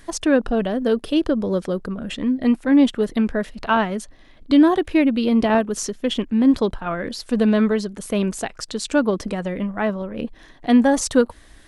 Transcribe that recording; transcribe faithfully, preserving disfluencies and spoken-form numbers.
Gasteropoda, though capable of locomotion and furnished with imperfect eyes, do not appear to be endowed with sufficient mental powers for the members of the same sex to struggle together in rivalry, and thus to acquire